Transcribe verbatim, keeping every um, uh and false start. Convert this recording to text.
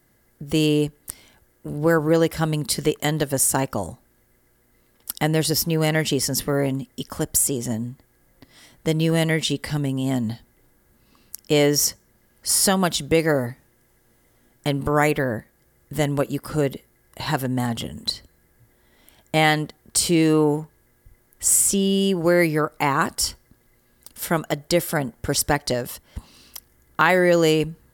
the we're really coming to the end of a cycle. And there's this new energy since we're in eclipse season. The new energy coming in is so much bigger and brighter than what you could have imagined. And to see where you're at from a different perspective. I really